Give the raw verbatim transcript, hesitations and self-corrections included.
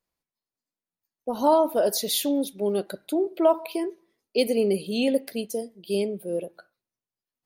Behalve it seizoensbûne katoenplokjen is der yn de hiele krite gjin wurk.